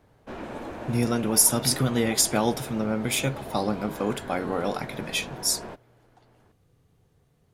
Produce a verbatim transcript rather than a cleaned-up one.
Newland was subsequently expelled from the membership following a vote by Royal Academicians.